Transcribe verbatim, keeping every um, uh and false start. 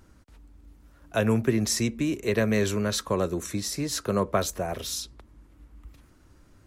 En un principi era més una escola d'oficis que no pas d'arts.